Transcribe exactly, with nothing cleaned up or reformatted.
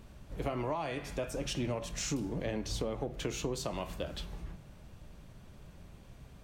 if I'm right, that's actually not true, and so I hope to show some of that.